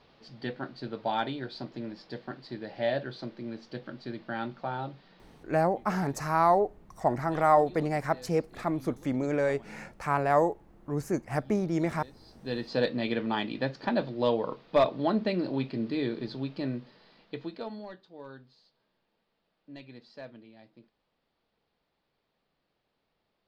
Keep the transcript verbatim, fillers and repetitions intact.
different to the body or something that's different to the head or something that's different to the ground cloud แล้วอาหารเช้าของทางเราเป็นยังไงครับเชฟทำสุดฝีมือเลยทานแล้วรู้สึกแฮปปี้ดีไหมครับ that it's set at negative ninety that's kind of lower but one thing that we can do is we can if we go more towards negative seventy I think